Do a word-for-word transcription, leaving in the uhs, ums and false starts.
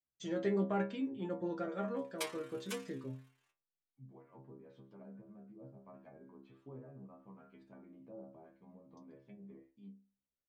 Si no tengo parking y no puedo cargarlo, ¿qué hago con el coche eléctrico? Bueno, podrías optar a alternativas a aparcar el coche fuera, en una zona que está habilitada para que un montón de gente y